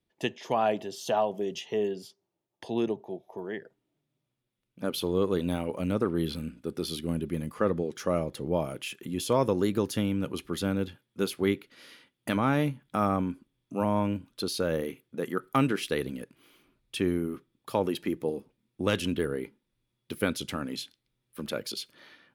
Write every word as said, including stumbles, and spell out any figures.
to try to salvage his political career. Absolutely. Now, another reason that this is going to be an incredible trial to watch, you saw the legal team that was presented this week. Am I um, wrong to say that you're understating it to call these people legendary defense attorneys from Texas?